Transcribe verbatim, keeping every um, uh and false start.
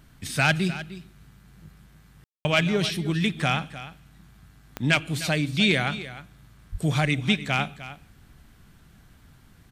Isadi walioshughulika na kusaidia kuharibika